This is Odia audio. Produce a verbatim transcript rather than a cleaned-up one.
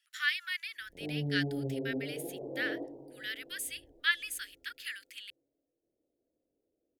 ଭାଇମାନେ ନଦୀରେ ଗାଧୋଉଥିବା ବେଳେ ସୀତା କୂଳରେ ବସି ବାଲି ସହିତ ଖେଳୁଥିଲେ।